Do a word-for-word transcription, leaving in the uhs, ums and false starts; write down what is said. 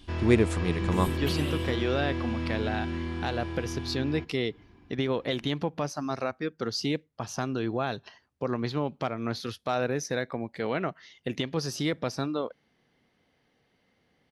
He waited for me to come up. Yo siento que ayuda como que a la, a la percepción de que, digo, el tiempo pasa más rápido, pero sigue pasando igual. Por lo mismo, para nuestros padres era como que, bueno, el tiempo se sigue pasando